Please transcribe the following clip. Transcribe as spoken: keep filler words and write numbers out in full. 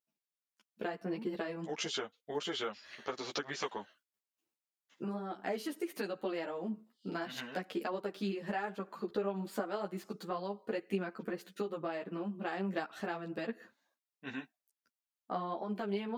Brightone, keď hrajú. Určite, určite. Preto sú tak vysoko. No a ešte z tých stredopoliarov, náš mm-hmm. taký, alebo taký hráč, o ktorom sa veľa diskutovalo predtým, ako prestúpil do Bayernu, Ryan Gravenberch. Mm-hmm. Uh, on tam nie je moc